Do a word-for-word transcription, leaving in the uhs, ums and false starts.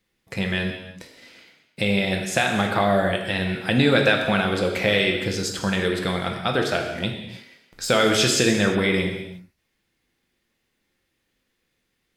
came in and sat in my car. And I knew at that point I was okay because this tornado was going on the other side of me. So I was just sitting there waiting.